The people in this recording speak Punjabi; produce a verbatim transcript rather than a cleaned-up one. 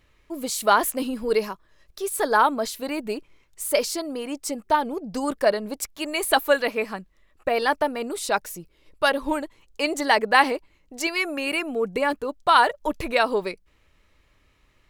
ਵਿਸ਼ਵਾਸ ਨਹੀਂ ਹੋ ਰਿਹਾ ਕੀ ਸਲਾਹ ਮਸ਼ਵਰੇ ਦੇ ਸੈਸ਼ਨ ਮੇਰੀ ਚਿੰਤਾ ਨੂੰ ਦੂਰ ਕਰਨ ਵਿੱਚ ਕਿੰਨੇ ਸਫ਼ਲ ਰਹੇ ਹਨ। ਪਹਿਲਾਂ ਤਾਂ ਮੈਨੂੰ ਸ਼ੱਕ ਸੀ, ਪਰ ਹੁਣ ਇੰਝ ਲੱਗਦਾ ਹੈ ਜਿਵੇਂ ਮੇਰੇ ਮੋਢਿਆਂ ਤੋਂ ਭਾਰ ਉੱਠ ਗਿਆ ਹੋਵੇ।